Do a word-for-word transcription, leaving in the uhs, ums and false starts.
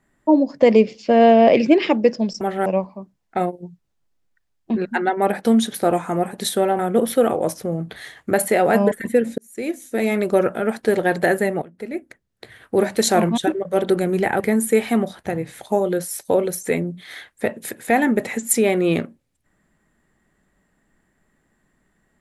هو مختلف، آه، الاتنين حبيتهم مرة. صراحة. اه. لا، مهم. انا ما رحتهمش بصراحة، ما رحتش ولا مع الاقصر او اسوان. بس اوقات اه. بسافر في الصيف يعني، جر... رحت الغردقة زي ما قلت لك. ورحت شرم. اها. شرم برضو جميلة أوي، كان سياحي مختلف خالص خالص يعني. ف... ف- فعلا بتحسي يعني